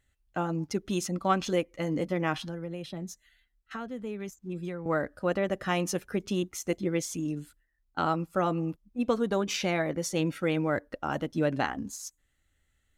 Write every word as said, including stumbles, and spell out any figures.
um, to peace and conflict and international relations. How do they receive your work? What are the kinds of critiques that you receive um, from people who don't share the same framework uh, that you advance?